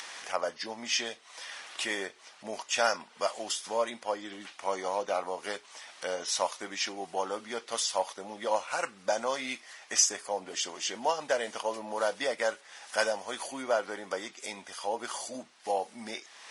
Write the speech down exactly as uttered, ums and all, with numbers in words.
توجه میشه که محکم و استوار این پایه پایه ها در واقع ساخته بشه و بالا بیاد تا ساختمون یا هر بنایی استحکام داشته باشه. ما هم در انتخاب مربی اگر قدم های خوبی برداریم و یک انتخاب خوب با